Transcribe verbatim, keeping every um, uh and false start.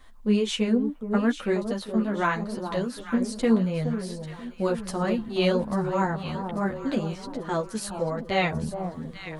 We assume are recruited from the ranks of those Princetonians who have tied Yale or Harvard, or at least held the score down.